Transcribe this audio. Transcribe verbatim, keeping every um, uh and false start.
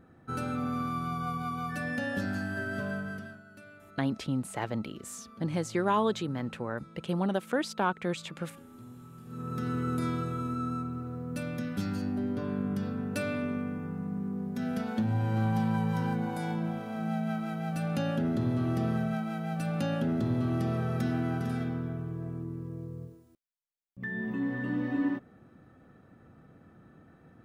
nineteen seventies, when his urology mentor became one of the first doctors to perform.